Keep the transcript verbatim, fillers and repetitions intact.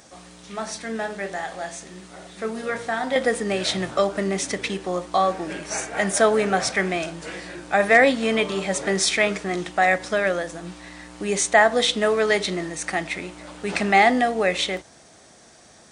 Must remember that lesson, for we were founded as a nation of openness to people of all beliefs, and so we must remain. Our very unity has been strengthened by our pluralism. We establish no religion in this country. We command no worship.